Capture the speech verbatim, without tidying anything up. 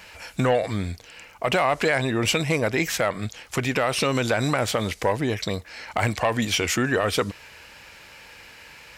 normen. Og der opdager han jo, sådan hænger det ikke sammen, fordi der er også noget med landmassernes påvirkning, og han påviser selvfølgelig også,